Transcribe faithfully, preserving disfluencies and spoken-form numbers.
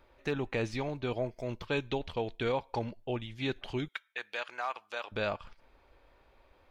C'était l'occasion de rencontrer d'autres auteurs comme Olivier Truc et Bernard Werber.